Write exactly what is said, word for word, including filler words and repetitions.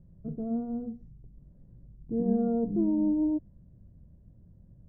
der Du